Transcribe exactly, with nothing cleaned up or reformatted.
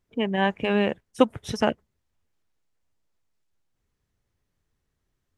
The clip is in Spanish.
Que nada que ver. Sup- o sea,